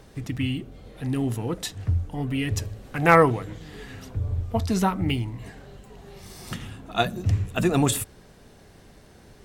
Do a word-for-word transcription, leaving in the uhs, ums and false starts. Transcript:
to be a no vote, albeit a narrow one. What does that mean? I, I think the most